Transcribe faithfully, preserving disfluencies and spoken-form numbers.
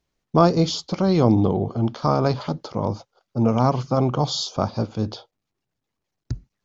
Mae eu straeon nhw yn cael eu hadrodd yn yr ardd ddangosfa hefyd.